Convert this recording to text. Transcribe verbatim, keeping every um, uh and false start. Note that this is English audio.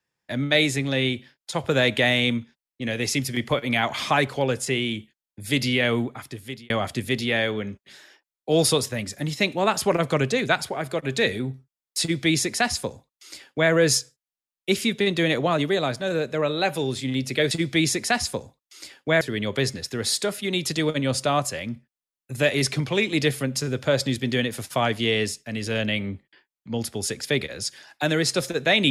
amazingly, top of their game. You know, they seem to be putting out high quality video after video after video and all sorts of things. And you think, well, that's what I've got to do. That's what I've got to do to be successful. Whereas if you've been doing it a while, you realize, no, that there are levels you need to go to be successful. Where in your business, there are stuff you need to do when you're starting that is completely different to the person who's been doing it for five years and is earning multiple six figures. And there is stuff that they need